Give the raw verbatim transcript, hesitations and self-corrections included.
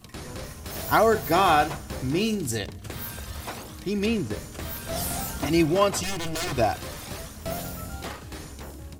Our God means it. He means it. And he wants you to know that.